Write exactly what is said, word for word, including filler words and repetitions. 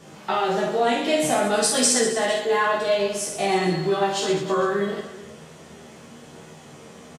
Uh, the blankets are mostly synthetic nowadays and will actually burn